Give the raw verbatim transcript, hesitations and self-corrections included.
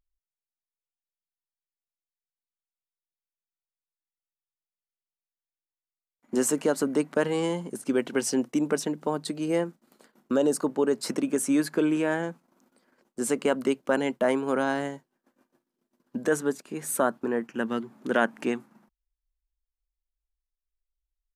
जैसे कि आप सब देख पा रहे हैं, इसकी बैटरी परसेंट तीन परसेंट पहुँच चुकी है। मैंने इसको पूरे अच्छी तरीके से यूज़ कर लिया है। जैसे कि आप देख पा रहे हैं, टाइम हो रहा है दस बज के सात मिनट लगभग रात के।